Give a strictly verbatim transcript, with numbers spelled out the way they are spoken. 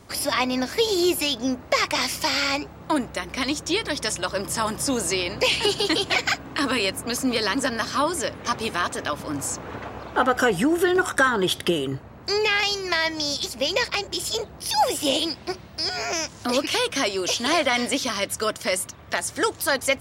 so einen riesigen Bagger fahren. Und dann kann ich dir durch das Loch im Zaun zusehen. Aber jetzt müssen wir langsam nach Hause. Papi wartet auf uns. Aber Caillou will noch gar nicht gehen. Nein, Mami, ich will noch ein bisschen zusehen. Okay, Caillou, schnall deinen Sicherheitsgurt fest. Das Flugzeug setzt